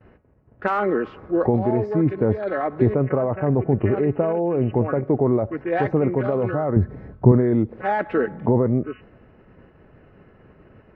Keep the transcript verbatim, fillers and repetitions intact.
congresistas que están trabajando juntos. He estado en contacto con la jueza del condado Harris, con el gobernador